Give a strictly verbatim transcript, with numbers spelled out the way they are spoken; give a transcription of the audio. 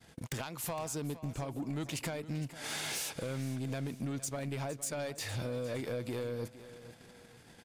Drangphase mit ein paar guten Möglichkeiten, ähm, gehen damit null zwei in die Halbzeit, äh, äh, äh,